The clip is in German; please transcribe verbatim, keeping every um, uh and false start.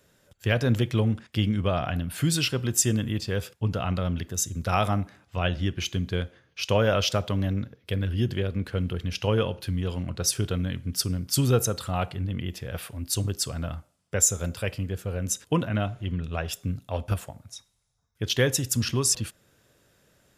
Wertentwicklung gegenüber einem physisch replizierenden E T F. Unter anderem liegt es eben daran, weil hier bestimmte Steuererstattungen generiert werden können durch eine Steueroptimierung und das führt dann eben zu einem Zusatzertrag in dem E T F und somit zu einer besseren Tracking-Differenz und einer eben leichten Outperformance. Jetzt stellt sich zum Schluss die